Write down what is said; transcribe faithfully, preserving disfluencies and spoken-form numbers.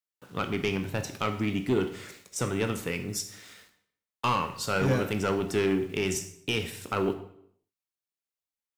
like me being empathetic, are really good. Some of the other things aren't. So yeah. one of the things I would do is if I would